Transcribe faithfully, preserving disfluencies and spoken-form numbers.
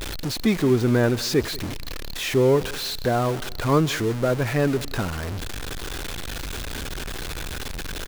The speaker was a man of sixty, short, stout, tonsured by the hand of time.